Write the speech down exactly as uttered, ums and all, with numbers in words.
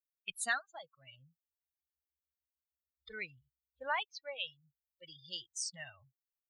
It sounds like rain. three. He likes rain, but he hates snow.